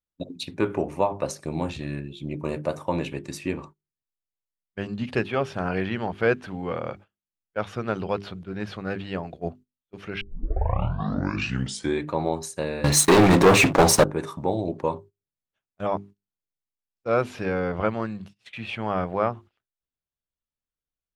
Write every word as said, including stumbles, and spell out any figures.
Un petit peu pour voir, parce que moi, je, je m'y connais pas trop, mais je vais te suivre. Mais une dictature, c'est un régime en fait où euh, personne n'a le droit de se donner son avis, en gros. Sauf le chef. Je sais comment c'est, c'est, mais toi, tu penses que ça peut être bon ou pas? Alors, ça, c'est euh, vraiment une discussion à avoir.